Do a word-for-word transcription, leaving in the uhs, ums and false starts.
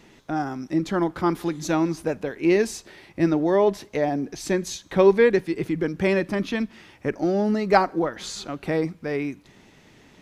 um, internal conflict zones that there is in the world. And since COVID, if, if you've been paying attention, it only got worse, okay? They